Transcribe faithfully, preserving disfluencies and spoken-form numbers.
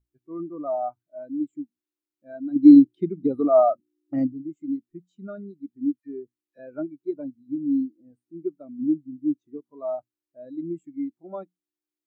Toronto la nishu nangi kidu gazola dindishi ni tuchinani di permit rangi kedan yini singap da min dindi chiyotola limishu gi toma